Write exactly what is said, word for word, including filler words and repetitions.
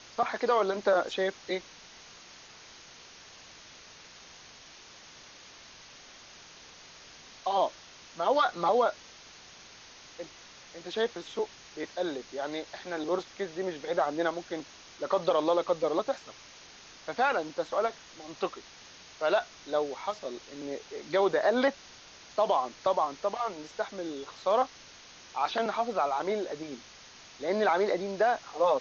صح كده ولا انت شايف ايه؟ اه، ما هو ما هو انت انت شايف السوق بيتقلب، يعني احنا الورست كيس دي مش بعيده عننا، ممكن لا قدر الله لا قدر الله تحصل. ففعلا انت سؤالك منطقي. فلا، لو حصل ان الجوده قلت، طبعا طبعا طبعا نستحمل الخساره عشان نحافظ على العميل القديم، لان العميل القديم ده خلاص